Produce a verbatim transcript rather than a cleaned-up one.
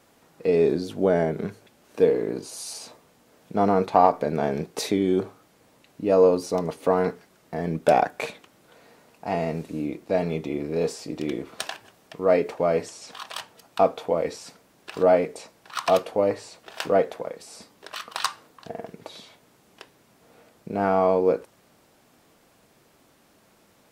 is when there's none on top and then two yellows on the front and back. And you then you do this, you do right twice, up twice, right, up twice, right twice. And now let's